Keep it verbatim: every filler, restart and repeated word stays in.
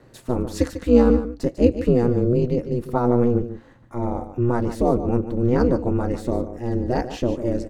from six p.m. to eight p.m. immediately following uh, Marisol, Montuneando con Marisol, and that show airs